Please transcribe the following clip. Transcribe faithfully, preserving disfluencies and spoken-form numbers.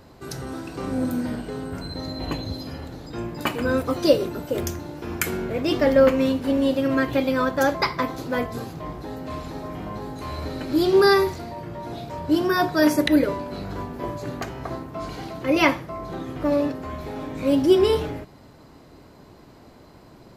Memang okey, okey. Jadi kalau main gini dengan makan dengan otak-otak, Akif bagi lima lima per sepuluh. Alia, kau main gini